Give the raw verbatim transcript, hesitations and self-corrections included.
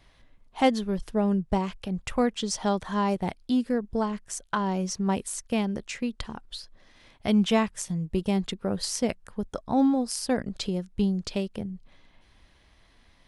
Heads were thrown back and torches held high that eager Black's eyes might scan the treetops, and Jackson began to grow sick with the almost certainty of being taken.